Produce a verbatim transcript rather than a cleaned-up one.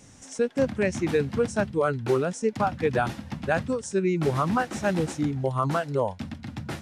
serta Presiden Persatuan Bola Sepak Kedah, Datuk Seri Muhammad Sanusi Mohamad Noor.